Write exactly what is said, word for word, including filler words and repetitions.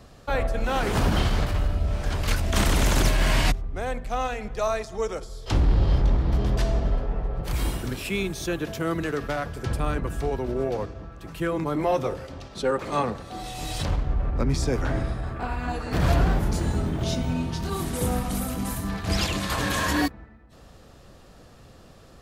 Tonight, mankind dies with us. The machine sent a Terminator back to the time before the war to kill my mother, Sarah Connor. Let me save her. I'd love to change the world.